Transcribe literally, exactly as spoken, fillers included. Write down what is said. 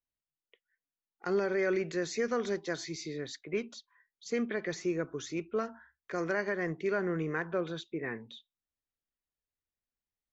En la realització dels exercicis escrits, sempre que siga possible, caldrà garantir l'anonimat dels aspirants.